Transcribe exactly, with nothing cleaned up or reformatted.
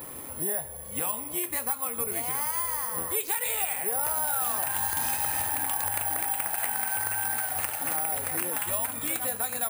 예. 연기 대상을 노리고 계시는 예. 이찬희! 예. 아, 연기 대상이라고